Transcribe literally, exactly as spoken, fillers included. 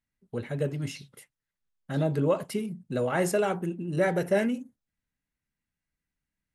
والحاجة دي مشيت. انا دلوقتي لو عايز العب لعبة تاني